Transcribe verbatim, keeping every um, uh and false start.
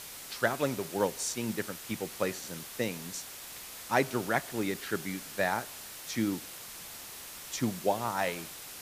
traveling the world, seeing different people, places, and things, I directly attribute that to, to why